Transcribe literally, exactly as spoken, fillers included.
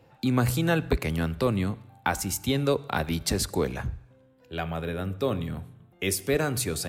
Imagina al pequeño Antonio asistiendo a dicha escuela. La madre de Antonio espera ansiosa